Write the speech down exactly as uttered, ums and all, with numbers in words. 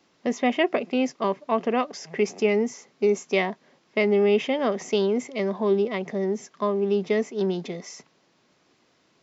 A special practice of Orthodox Christians is their veneration of saints and holy icons or religious images.